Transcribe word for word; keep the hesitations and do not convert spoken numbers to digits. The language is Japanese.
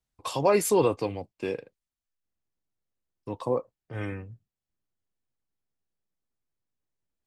かわいそうだと思って、そうかわ、うん。